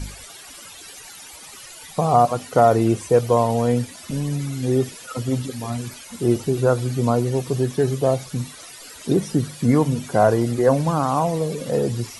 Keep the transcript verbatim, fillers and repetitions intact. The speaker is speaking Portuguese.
Fala, cara, esse é bom, hein? Hum, esse eu já vi demais. Esse eu já vi demais, eu vou poder te ajudar sim. Esse filme, cara, ele é uma aula é, de